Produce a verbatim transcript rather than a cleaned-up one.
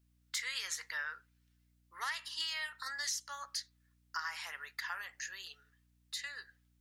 Two years ago, right here on the spot, I had a recurrent dream, too.